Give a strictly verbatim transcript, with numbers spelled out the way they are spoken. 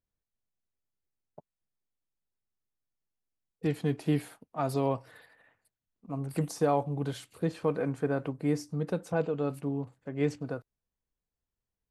Definitiv. Also, man gibt es ja auch ein gutes Sprichwort, entweder du gehst mit der Zeit oder du vergehst mit der